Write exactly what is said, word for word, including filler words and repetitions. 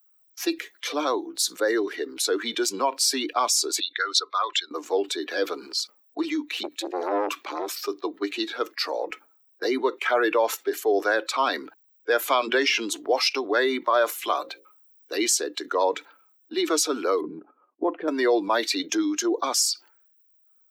Thick clouds veil him, so he does not see us as he goes about in the vaulted heavens. Will you keep to the old path that the wicked have trod? They were carried off before their time, their foundations washed away by a flood. They said to God, "Leave us alone. What can the Almighty do to us?"